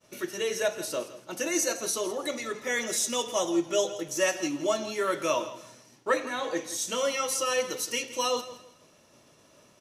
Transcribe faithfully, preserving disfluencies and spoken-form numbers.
For today's episode. On today's episode, we're going to be repairing the snowplow that we built exactly one year ago. Right now, it's snowing outside, the state plow